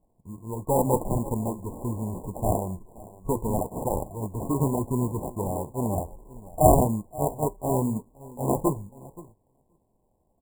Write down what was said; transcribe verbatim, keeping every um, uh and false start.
Like, that must come from, like, decisions to try and filter out stuff. Like, decision making is a skill. Anyway. Um, and, and, and I think